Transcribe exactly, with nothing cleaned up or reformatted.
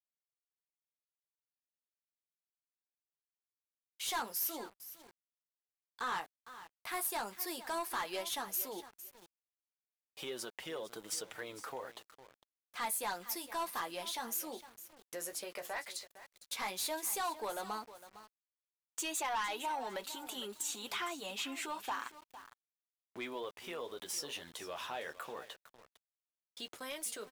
上诉。二，他向最高法院上诉。He has appealed to the Supreme Court. 他向最高法院上诉。Does it take effect? 产生效果了吗？接下来让我们听听其他延伸说法。We will appeal the decision to a higher court. He plans to